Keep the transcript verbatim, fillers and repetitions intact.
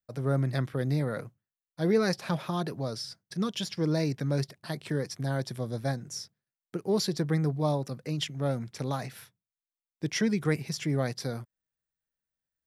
of the Roman Emperor Nero, I realized how hard it was to not just relay the most accurate narrative of events, but also to bring the world of ancient Rome to life. The truly great history writer